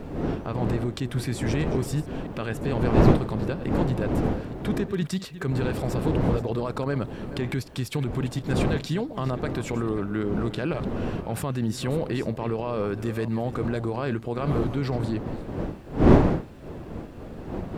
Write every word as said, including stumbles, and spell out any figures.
Avant d'évoquer tous ces sujets aussi, par respect envers les autres candidats et candidates. Tout est politique, comme dirait France Info, donc on abordera quand même quelques questions de politique nationale qui ont un impact sur le, le local en fin d'émission, et on parlera d'événements comme l'Agora et le programme de janvier.